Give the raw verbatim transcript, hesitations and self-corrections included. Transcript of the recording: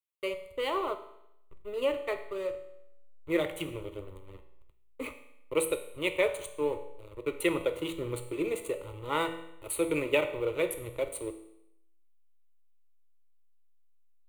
Да и в целом мир как бы... Мир активного доминанта. Просто мне кажется, что вот эта тема токсичной маскулинности, она особенно ярко выражается, мне кажется, вот